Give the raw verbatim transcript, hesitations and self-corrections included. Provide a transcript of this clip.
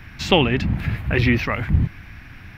solid as you throw.